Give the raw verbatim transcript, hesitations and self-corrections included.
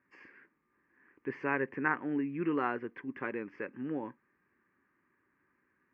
decided to not only utilize a two tight end set more,